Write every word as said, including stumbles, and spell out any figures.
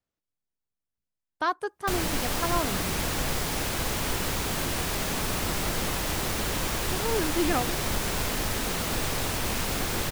따뜻한 음식에 차가운 음식. 차가운 음식이라고?